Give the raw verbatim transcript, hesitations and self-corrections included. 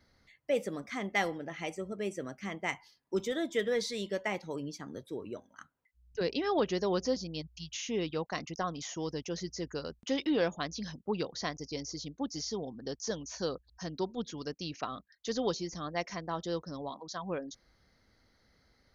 被怎么看待，我们的孩子会被怎么看待，我觉得绝对是一个带头影响的作用啦。对，因为我觉得我这几年的确有感觉到你说的就是这个，就是育儿环境很不友善这件事情，不只是我们的政策很多不足的地方，就是我其实常常在看到，就是可能网络上会有人